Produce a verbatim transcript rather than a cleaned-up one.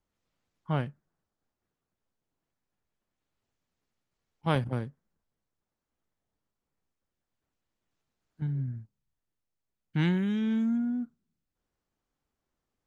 はい。はい、はい。うん。うーん。